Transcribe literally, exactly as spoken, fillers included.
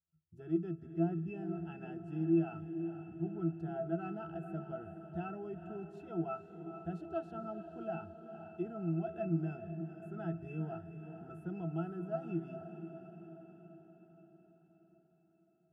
Jaridar The Guardian a Najeriya bugunta na ranar Asabar ta rawaito cewa tashe-tashen hankula irin waɗannan suna da yawa, musamman ma na zahiri